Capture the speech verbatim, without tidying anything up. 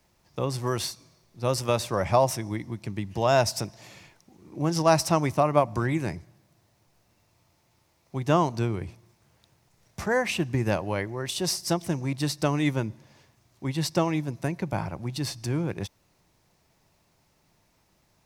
Those of us, those of us who are healthy, we, we can be blessed. And when's the last time we thought about breathing? We don't, do we? Prayer should be that way, where it's just something we just don't even, we just don't even think about it. We just do it. It's